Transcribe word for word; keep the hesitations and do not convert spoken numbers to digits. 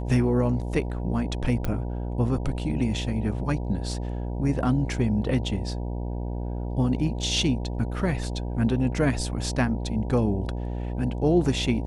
They were on thick white paper of a peculiar shade of whiteness with untrimmed edges. On each sheet a crest and an address were stamped in gold, and all the sheets